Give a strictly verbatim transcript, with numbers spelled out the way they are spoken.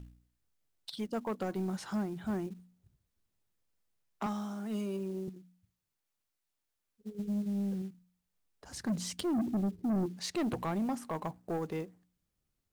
聞いたことあります。はい、はい。ああ、ええ、うーん。確かに試験、試験とかありますか学校で？